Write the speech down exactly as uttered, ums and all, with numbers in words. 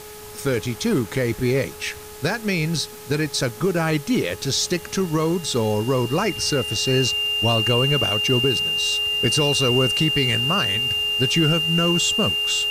thirty-two K P H. That means that it's a good idea to stick to roads or road light surfaces while going about your business. It's also worth keeping in mind that you have no smokes.